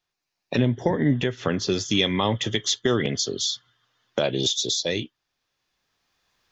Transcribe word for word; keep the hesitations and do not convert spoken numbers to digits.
An important difference is the amount of experiences, that is to say,